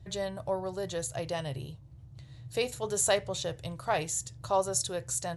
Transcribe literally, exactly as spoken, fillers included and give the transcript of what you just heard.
origin or religious identity. Faithful discipleship in Christ calls us to extend